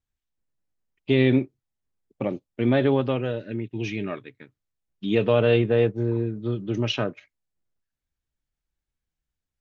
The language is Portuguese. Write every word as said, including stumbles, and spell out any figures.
Que, pronto, primeiro eu adoro a, a mitologia nórdica e adoro a ideia de- do- dos machados.